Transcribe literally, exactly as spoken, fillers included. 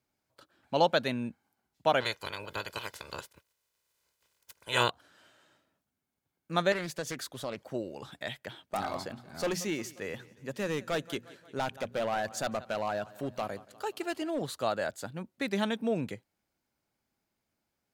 Mä lopetin pari viikkoa ennen kuin täytin kahdeksantoista. Ja mä vedin sitä siksi, kun se oli cool ehkä pääosin. Joo, se joo. oli siistiä. Ja tietenkin kaikki lätkäpelaajat, säbäpelaajat, futarit, kaikki veti nuuskaa, tiedätkö? No pitihän nyt munkin.